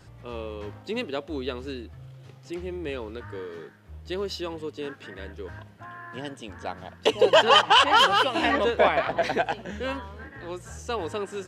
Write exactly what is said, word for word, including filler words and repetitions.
呃，今天比较不一样是，今天没有那个，今天会希望说今天平安就好。你很紧张哎，今天什么状态那么怪啊？因为我像我上次